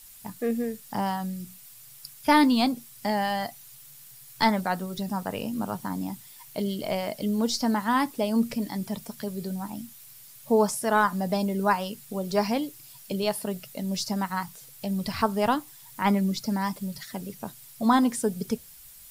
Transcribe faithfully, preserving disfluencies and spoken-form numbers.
ثانيا آه أنا بعد وجهة نظري مرة ثانية المجتمعات لا يمكن أن ترتقي بدون وعي. هو الصراع ما بين الوعي والجهل اللي يفرق المجتمعات المتحضرة عن المجتمعات المتخلفة. وما نقصد بتك